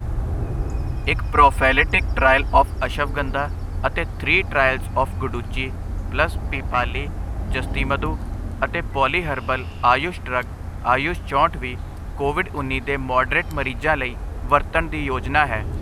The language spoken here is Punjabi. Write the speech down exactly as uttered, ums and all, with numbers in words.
ਇੱਕ ਪ੍ਰੋਫੈਲੈਟਿਕ ਟ੍ਰਾਇਲ ਆਫ ਅਸ਼ਵਗੰਧਾ ਅਤੇ three trials of ਗੁਡੂਚੀ plus pippali, yashtimadhu ਅਤੇ ਪੋਲੀਹਰਬਲ ਆਯੁਸ਼ ਡਰੱਗ ਆਯੁਸ਼ ਚੌਂਹਠ ਵੀ ਕੋਵਿਡ ਉੱਨੀ ਦੇ ਮੌਡਰੇਟ ਮਰੀਜ਼ਾਂ ਲਈ ਵਰਤਣ ਦੀ ਯੋਜਨਾ ਹੈ।